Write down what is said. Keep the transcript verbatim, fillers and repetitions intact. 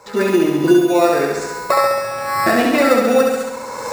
swimming in blue waters, and I hear a voice